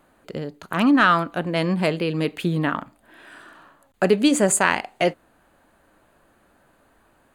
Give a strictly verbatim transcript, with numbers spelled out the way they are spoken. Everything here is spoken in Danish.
et drengenavn, og den anden halvdel med et pigenavn. Og det viser sig, at